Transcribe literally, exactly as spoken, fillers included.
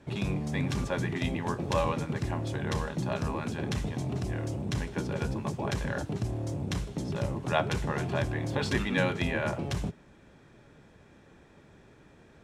things inside the Houdini workflow, and then they come straight over into Unreal Engine, and you can, you know, make those edits on the fly there. So rapid prototyping, especially if you know the uh,